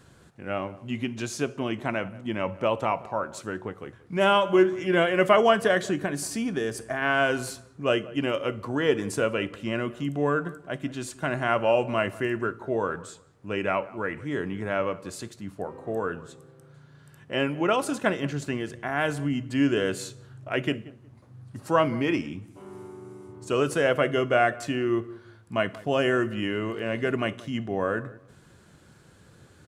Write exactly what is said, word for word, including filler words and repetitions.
You know, you can just simply kind of, you know, belt out parts very quickly. Now, you know, and if I wanted to actually kind of see this as like, you know, a grid instead of a piano keyboard, I could just kind of have all of my favorite chords laid out right here, and you could have up to sixty-four chords. And what else is kind of interesting is as we do this, I could, from MIDI, so let's say if I go back to my player view and I go to my keyboard,